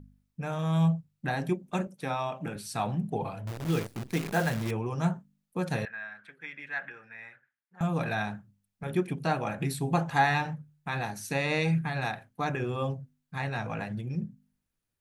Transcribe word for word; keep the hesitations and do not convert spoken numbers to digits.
nó đã giúp ích cho đời sống của những người khiếm thị rất là nhiều luôn á. Có thể là trước khi đi ra đường này, nó gọi là nó giúp chúng ta gọi là đi xuống bậc thang, hay là xe, hay là qua đường, hay là gọi là những